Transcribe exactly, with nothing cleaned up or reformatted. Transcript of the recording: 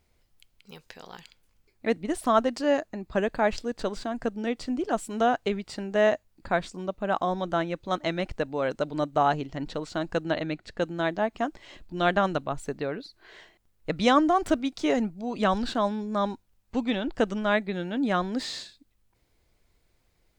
yapıyorlar. Evet, bir de sadece hani para karşılığı çalışan kadınlar için değil, aslında ev içinde karşılığında para almadan yapılan emek de bu arada buna dahil. Hani çalışan kadınlar, emekçi kadınlar derken bunlardan da bahsediyoruz. Ya bir yandan tabii ki hani bu yanlış anlam, bugünün Kadınlar Günü'nün yanlış